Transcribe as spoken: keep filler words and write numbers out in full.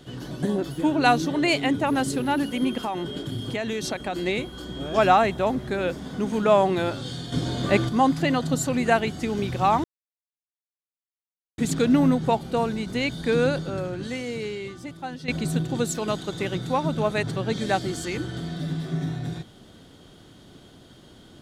Pour la journée internationale des migrants qui a lieu chaque année. Ouais. Voilà, et donc euh, nous voulons euh, montrer notre solidarité aux migrants, puisque nous, nous portons l'idée que euh, les étrangers qui se trouvent sur notre territoire doivent être régularisés.